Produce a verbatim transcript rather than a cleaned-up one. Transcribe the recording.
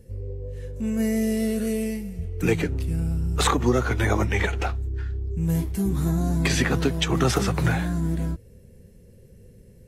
लेकिन उसको पूरा करने का मन नहीं करता। किसी का तो एक छोटा सा सपना है,